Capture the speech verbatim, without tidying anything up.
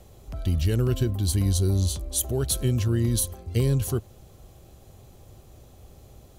degenerative diseases, sports injuries, and for